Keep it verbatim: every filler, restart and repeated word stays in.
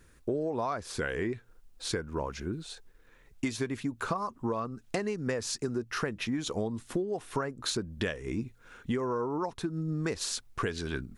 All I say, said Rogers, is that if you can't run any mess in the trenches on four francs a day, you're a rotten mess, President.